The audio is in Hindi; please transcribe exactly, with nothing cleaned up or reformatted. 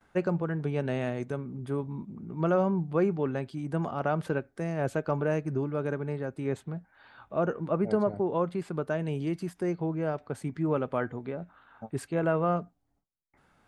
सारे कंपोनेंट भैया नए हैं एकदम, जो मतलब हम वही बोल रहे हैं कि एकदम आराम से रखते हैं, ऐसा कमरा है कि धूल वगैरह भी नहीं जाती है इसमें। और अभी तो हम अच्छा। आपको और चीज़ से बताए नहीं, ये चीज़ तो एक हो गया आपका सीपीयू वाला पार्ट हो गया। हाँ। इसके अलावा